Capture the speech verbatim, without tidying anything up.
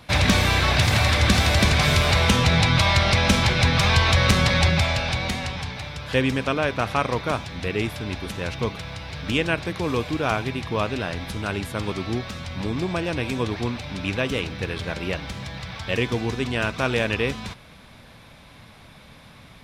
Heavy metala eta hard rocka bere izen dituzte askok. Bien arteko lotura agerikoa dela entzun izango dugu mundu mailan egingo dugun bidaia interesgarrian. Herriko burdina atalean ere